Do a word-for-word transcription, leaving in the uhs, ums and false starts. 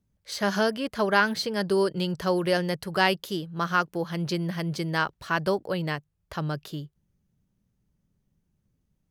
ꯁꯥꯍꯒꯤ ꯊꯧꯔꯥꯡꯁꯤꯡ ꯑꯗꯨ ꯅꯤꯡꯊꯧꯔꯦꯜꯅ ꯊꯨꯒꯥꯏꯈꯤ, ꯃꯍꯥꯛꯄꯨ ꯍꯟꯖꯤꯟ ꯍꯟꯖꯤꯟꯅ ꯐꯥꯗꯣꯛ ꯑꯣꯏꯅ ꯊꯃꯈꯤ꯫